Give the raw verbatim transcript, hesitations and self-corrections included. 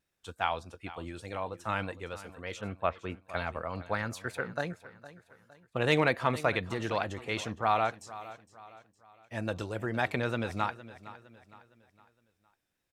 to thousands of people using it all the time that give us information. Plus we kind of have our own plans for certain things. But I think when it comes to like a digital education product and the delivery mechanism is not